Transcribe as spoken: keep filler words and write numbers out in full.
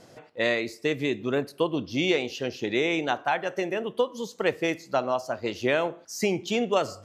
É, esteve durante todo o dia em Xanxerê e na tarde atendendo todos os prefeitos da nossa região, sentindo as